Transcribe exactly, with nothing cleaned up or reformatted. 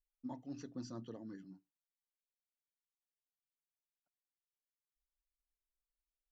uma consequência natural mesmo, né?